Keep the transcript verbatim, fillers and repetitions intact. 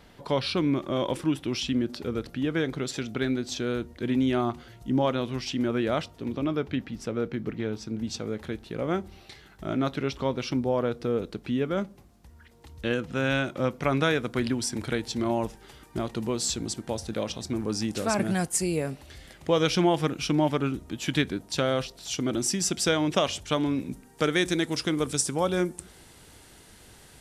Ka shumë uh, ofrues të ushqimit edhe të pijeve, janë kryesisht brendet që rinia i marrin ato ushqime edhe jashtë, domethënë edhe pi picave, pi burgerëve, sandviçave dhe krejt tjerave. Uh, natyrisht ka edhe shumë bare të, të pijeve. Edhe uh, prandaj edhe po i lusim krejt që me ardh me autobus që mos me pas të lash as me vozita. Çfarë kënaqësie. Po edhe shumë afër, shumë afër qytetit, që është shumë e rëndësishme sepse unë thash, për shembull, për veten e kur shkojnë në festivale,